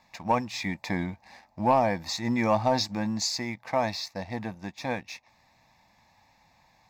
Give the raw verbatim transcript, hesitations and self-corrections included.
wants you to. Wives, in your husbands, see Christ, the head of the church.